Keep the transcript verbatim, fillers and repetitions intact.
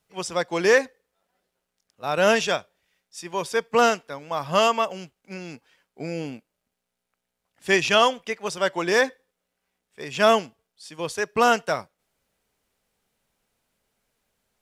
você vai colher? Laranja. Se você planta uma rama, um, um, um feijão, o que, que você vai colher? Feijão. Se você planta